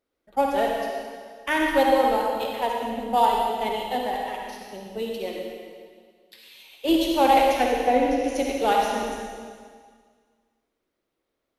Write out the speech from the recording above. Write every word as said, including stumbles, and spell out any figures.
the product, and whether or not it has been combined with any other active ingredient. Each product has its own specific licence